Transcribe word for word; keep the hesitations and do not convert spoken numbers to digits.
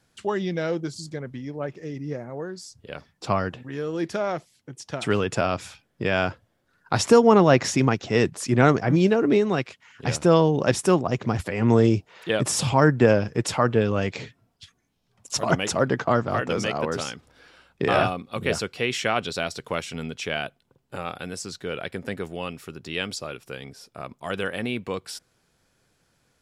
where you know this is going to be like eighty hours. Yeah, it's hard. Really tough. It's tough. It's really tough. Yeah. I still want to like see my kids, you know what I mean? I mean, you know what I mean? Like yeah. I still, I still like my family. Yeah. It's hard to, it's hard to like, it's hard, hard, to, make, it's hard to carve hard out those hours. The time. Yeah. Um, okay. Yeah. So Kay Shaw just asked a question in the chat, uh, and this is good. I can think of one for the D M side of things. Um, are there any books